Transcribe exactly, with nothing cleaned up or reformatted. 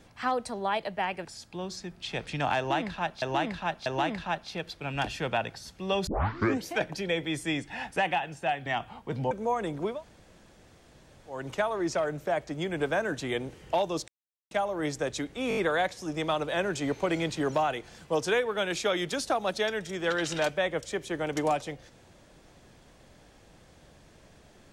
how to light a bag of explosive chips. You know, I like mm. hot, I like mm. hot, I like mm. hot chips, but I'm not sure about explosive. thirteen A B C's Zach Ottenstein now with more. Good morning. We've and calories are in fact a unit of energy, and all those calories that you eat are actually the amount of energy you're putting into your body. Well, today we're going to show you just how much energy there is in that bag of chips you're going to be watching.